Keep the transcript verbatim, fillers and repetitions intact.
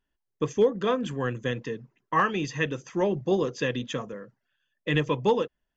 Before guns were invented, armies had to throw bullets at each other, and if a bullet